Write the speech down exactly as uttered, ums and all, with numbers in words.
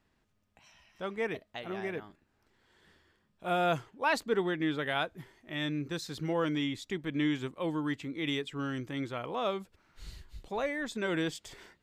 Don't get it. I, I don't I, get I it. Don't. Uh, last bit of weird news I got, and this is more in the stupid news of overreaching idiots ruining things I love. Players noticed